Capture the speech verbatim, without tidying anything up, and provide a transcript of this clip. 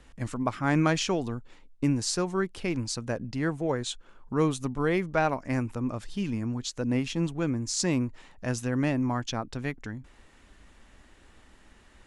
and from behind my shoulder, in the silvery cadence of that dear voice, rose the brave battle anthem of Helium which the nation's women sing as their men march out to victory.